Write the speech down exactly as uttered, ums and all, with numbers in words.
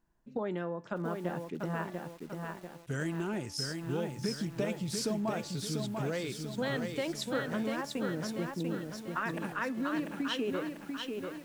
point oh will come up after that, after that. Very nice. Very nice. Well, Vicki, thank you so much. This was great. Len, thanks for unwrapping this with me. I, I really appreciate it.